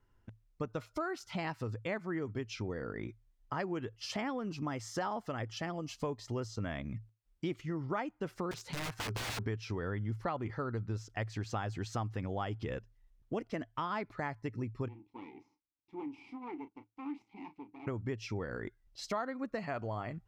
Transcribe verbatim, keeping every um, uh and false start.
But the first half of every obituary, I would challenge myself and I challenge folks listening. If you write the first half of the obituary, you've probably heard of this exercise or something like it. What can I practically put in place to ensure that the first half of that obituary, starting with the headline,